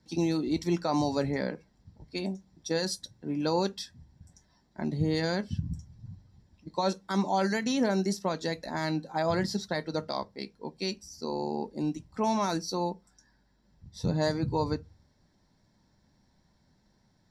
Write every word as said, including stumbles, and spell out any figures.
you it will come over here. Okay, just reload, and here, because I'm already run this project and I already subscribed to the topic. Okay, so in the Chrome also, so here we go with